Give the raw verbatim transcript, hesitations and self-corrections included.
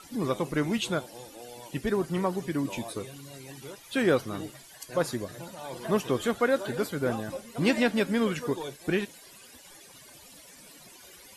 Ну, зато привычно. Теперь вот не могу переучиться. Все ясно. Спасибо. Ну что, все в порядке? До свидания. Нет, нет, нет, минуточку. При...